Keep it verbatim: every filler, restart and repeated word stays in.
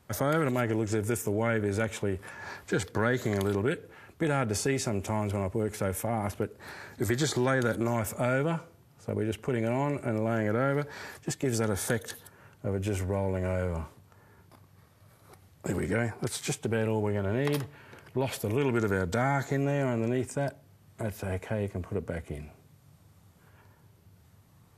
If I were to make it look as if this, the wave is actually just breaking a little bit, a bit hard to see sometimes when I work so fast, but if you just lay that knife over, so we're just putting it on and laying it over, just gives that effect of it just rolling over. There we go. That's just about all we're going to need. Lost a little bit of our dark in there underneath that. That's okay, you can put it back in.